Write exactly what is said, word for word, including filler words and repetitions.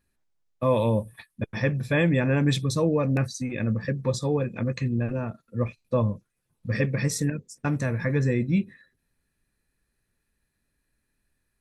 اه اه. بحب، فاهم يعني، انا مش بصور نفسي، انا بحب اصور الاماكن اللي انا رحتها. بحب احس ان انا بستمتع بحاجه زي دي.